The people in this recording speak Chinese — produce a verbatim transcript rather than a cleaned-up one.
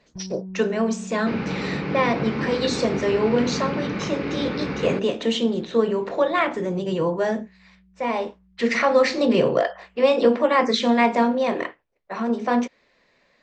就没有香。那你可以选择油温稍微偏低一点点，就是你做油泼辣子的那个油温，在就差不多是那个油温，因为油泼辣子是用辣椒面嘛，然后你放。